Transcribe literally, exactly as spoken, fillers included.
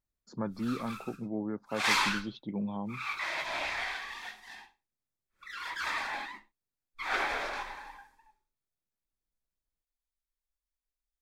Lass mal die angucken, wo wir Freitag die Besichtigung haben.